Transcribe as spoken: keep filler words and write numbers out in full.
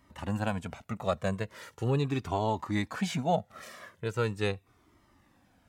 다른 사람이 좀 바쁠 것 같다는데 부모님들이 더 그게 크시고 그래서 이제